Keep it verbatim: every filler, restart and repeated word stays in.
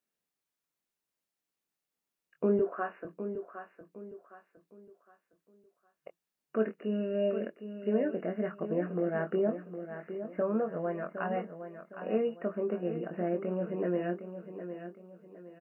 un lujazo, un lujazo, un lujazo, un lujazo, un lujazo. Porque, Porque primero que te hace las comidas muy rápido, muy rápido. Segundo que bueno, a ver, bueno, he visto gente que, o sea, he tenido gente a mi edad, he tenido gente a mi edad, he tenido gente a mi edad.